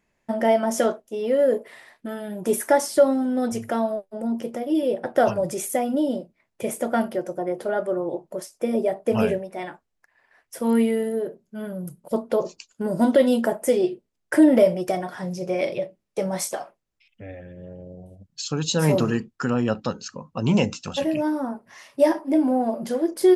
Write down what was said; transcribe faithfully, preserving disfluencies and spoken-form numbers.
考えましょうっていう、うん、ディスカッションの時間を設けたり、あとははい。もう実際にテスト環境とかでトラブルを起こしてやってみはい。るみたいな、そういう、うん、こと、もう本当にがっつり訓練みたいな感じでやってました。えー、それちなみにどれそう。くらいやったんですか？あ、にねんって言ってましそたっけ？れは、いや、でも、常駐